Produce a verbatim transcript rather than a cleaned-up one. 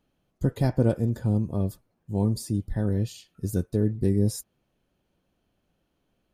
Per capita income of Vormsi Parish is the third biggest